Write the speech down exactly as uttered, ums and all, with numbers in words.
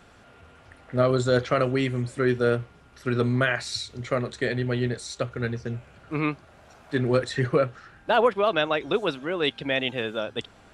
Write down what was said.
And I was uh, trying to weave them through the through the mass and try not to get any of my units stuck on anything. Mm-hmm. Didn't work too well. That worked well, man. Like Lute was really commanding his uh, the